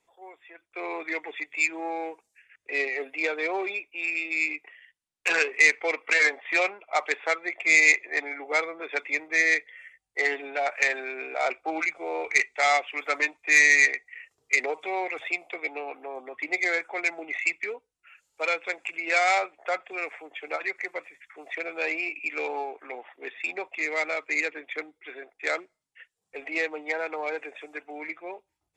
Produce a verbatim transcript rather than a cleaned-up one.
Cierto, dio positivo eh, el día de hoy y eh, por prevención, a pesar de que en el lugar donde se atiende el, el, al público está absolutamente en otro recinto que no, no, no tiene que ver con el municipio, para tranquilidad tanto de los funcionarios que funcionan ahí y lo, los vecinos que van a pedir atención presencial. El día de mañana no va a haber atención de público.